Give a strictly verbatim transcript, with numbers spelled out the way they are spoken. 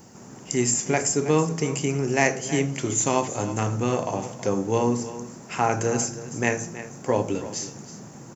His flexible thinking led him to solve a number of the world's hardest math problems